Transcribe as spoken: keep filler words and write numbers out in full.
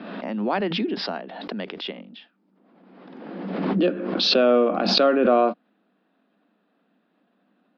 And why did you decide to make a change? Yep. So I started off